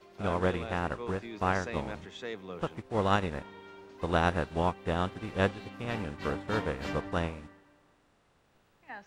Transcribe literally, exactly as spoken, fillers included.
He already had a brisk fire going, but before lighting it, the lad had walked down to the edge of the canyon for a survey of the plain. Yes,